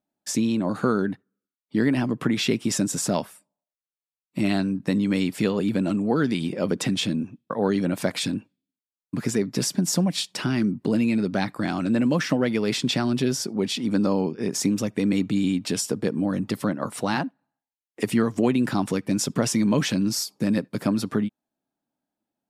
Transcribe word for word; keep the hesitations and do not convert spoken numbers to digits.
seen, or heard, you're going to have a pretty shaky sense of self. And then you may feel even unworthy of attention or even affection because they've just spent so much time blending into the background. And then emotional regulation challenges, which even though it seems like they may be just a bit more indifferent or flat, if you're avoiding conflict and suppressing emotions, then it becomes a pretty